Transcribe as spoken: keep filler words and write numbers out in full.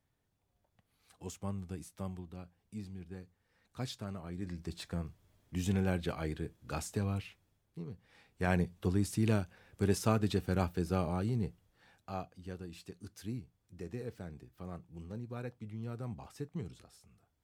Osmanlı'da, İstanbul'da, İzmir'de kaç tane ayrı dilde çıkan düzinelerce ayrı gazete var, değil mi? Yani dolayısıyla böyle sadece Ferah Feza Ayini a, ya da işte Itri, Dede Efendi falan bundan ibaret bir dünyadan bahsetmiyoruz aslında.